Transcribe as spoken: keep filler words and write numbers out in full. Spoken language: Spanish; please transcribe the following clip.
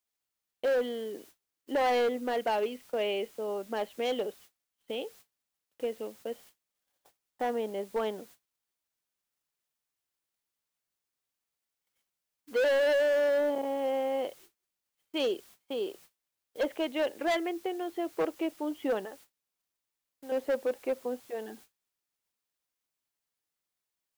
el, lo del malvavisco, eso, marshmallows, ¿sí? Que eso pues también es bueno. De... Sí, sí. Es que yo realmente no sé por qué funciona. No sé por qué funciona.